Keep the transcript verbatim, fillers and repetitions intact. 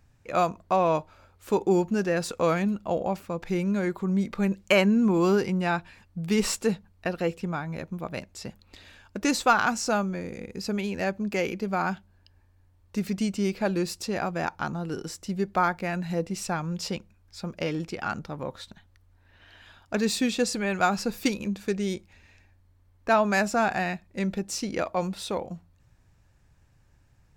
om at få åbnet deres øjne over for penge og økonomi på en anden måde, end jeg vidste, at rigtig mange af dem var vant til. Og det svar, som, øh, som en af dem gav, det var, det er fordi, de ikke har lyst til at være anderledes. De vil bare gerne have de samme ting, som alle de andre voksne. Og det synes jeg simpelthen var så fint, fordi der er jo masser af empati og omsorg